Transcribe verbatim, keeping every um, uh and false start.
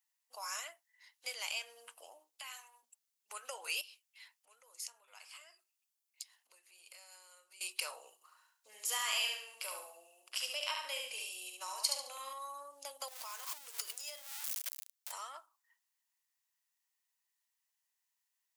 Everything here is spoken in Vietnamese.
quá, nên là em cũng đang muốn đổi muốn đổi sang một loại khác. Bởi vì uh, vì kiểu da em kiểu khi make up lên thì nó trông nó nâng đông quá, nó không được tự nhiên đó.